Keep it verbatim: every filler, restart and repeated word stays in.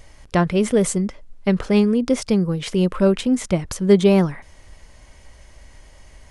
Dantes listened, and plainly distinguished the approaching steps of the jailer.